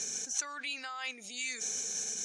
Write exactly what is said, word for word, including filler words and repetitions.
thirty-nine views.